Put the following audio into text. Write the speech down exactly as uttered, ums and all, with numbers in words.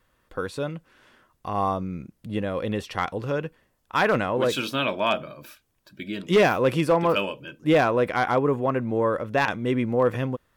person, um, you know, in his childhood. I don't know. Which like, there's not a lot of to begin with. Yeah, like he's almost... Development. Yeah, like I, I would have wanted more of that. Maybe more of him